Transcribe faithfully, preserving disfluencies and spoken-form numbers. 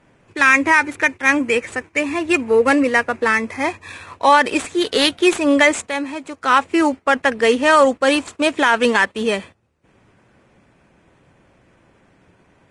Plant है, आप इसका ट्रंक देख सकते हैं, ये बोगनविला का प्लांट है और इसकी एक ही सिंगल स्टेम है जो काफी ऊपर तक गई है और ऊपर ही इसमें फ्लावरिंग आती है।